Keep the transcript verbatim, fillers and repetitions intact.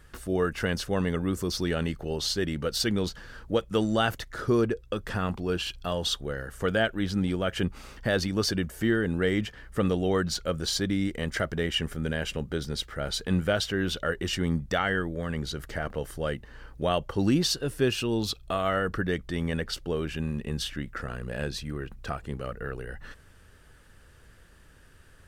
for transforming a ruthlessly unequal city, but signals what the left could accomplish elsewhere. For that reason, the election has elicited fear and rage from the lords of the city and trepidation from the national business press. Investors are issuing dire warnings of capital flight, while police officials are predicting an explosion in street crime, as you were talking about earlier.